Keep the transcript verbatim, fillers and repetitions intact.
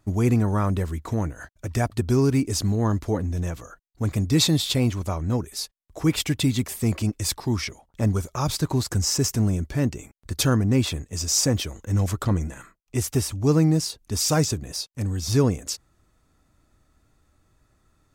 waiting around every corner. Adaptability is more important than ever. When conditions change without notice, quick strategic thinking is crucial. And with obstacles consistently impending, determination is essential in overcoming them. It's this willingness, decisiveness, and resilience